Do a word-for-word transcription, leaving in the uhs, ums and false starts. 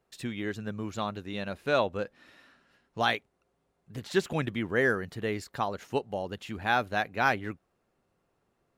two years and then moves on to the N F L. But, like, it's just going to be rare in today's college football that you have that guy. You're